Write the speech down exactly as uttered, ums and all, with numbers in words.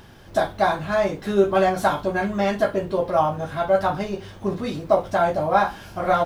จัดการให้คือแมลงสาบตรงนั้นแม้จะเป็นตัวปลอมนะครับแล้วทำให้คุณผู้หญิงตกใจแต่ว่าเรา